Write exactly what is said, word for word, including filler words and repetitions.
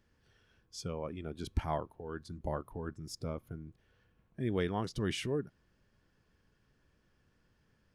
So, you know, just power cords and bar cords and stuff. And anyway, long story short,